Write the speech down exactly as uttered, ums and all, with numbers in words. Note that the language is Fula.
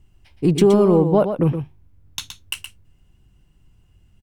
Ijoro boɗɗum